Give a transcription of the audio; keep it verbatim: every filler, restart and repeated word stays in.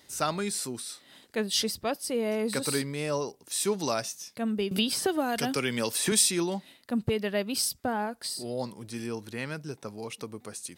Сам Иисус, kad šis pats Jēzus, который имел всю власть, kam bija visa vara, который имел всю силу, kam piederēja viss spēks, он уделил время для того, чтобы поститься.